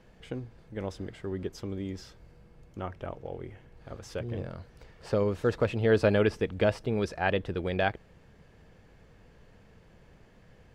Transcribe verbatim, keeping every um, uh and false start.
We can also make sure we get some of these knocked out while we have a second. Yeah. So the first question here is, I noticed that gusting was added to the wind act.